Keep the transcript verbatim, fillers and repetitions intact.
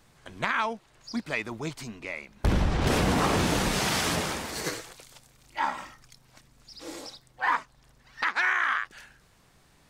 And now, we play the waiting game.